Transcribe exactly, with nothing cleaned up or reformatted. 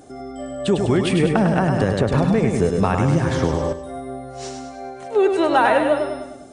就回去暗暗地叫他妹子玛利亚说：“夫子来了。”